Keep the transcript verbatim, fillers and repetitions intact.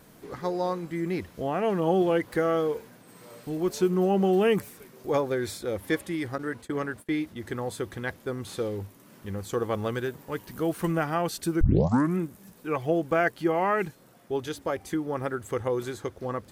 How long do you need? Well, I don't know, like, uh, well, what's the normal length? Well, there's uh, fifty, one hundred, two hundred feet. You can also connect them, so, you know, it's sort of unlimited. Like to go from the house to the, the whole backyard? Well, just buy two one hundred foot hoses, hook one up to